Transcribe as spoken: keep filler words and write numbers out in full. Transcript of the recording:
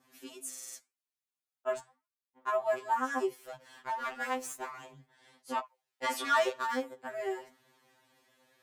fits our life, our lifestyle. So that's why I'm uh,